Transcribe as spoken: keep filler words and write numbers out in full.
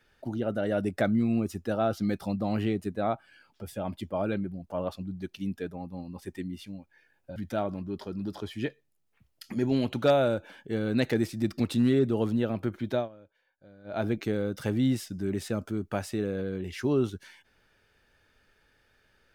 courir derrière des camions, et cetera, se mettre en danger, et cetera. On peut faire un petit parallèle, mais bon, on parlera sans doute de Clint dans, dans, dans cette émission euh, plus tard, dans d'autres, dans d'autres sujets. Mais bon, en tout cas, euh, Nike a décidé de continuer, de revenir un peu plus tard euh, avec euh, Travis, de laisser un peu passer euh, les choses.